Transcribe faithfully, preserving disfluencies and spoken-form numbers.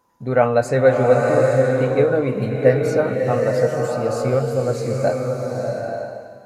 Durant la seva joventut tingué una vida intensa en les associacions de la ciutat.